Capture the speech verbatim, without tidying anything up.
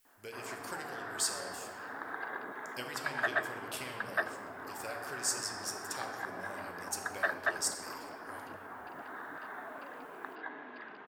But if you're critical of yourself, every time you get in front of a camera, if that criticism is at the top of your mind, that's a bad place to be.